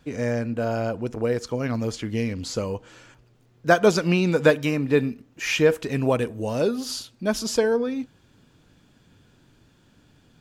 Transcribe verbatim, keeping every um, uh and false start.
and uh, with the way it's going on those two games. So that doesn't mean that that game didn't shift in what it was necessarily.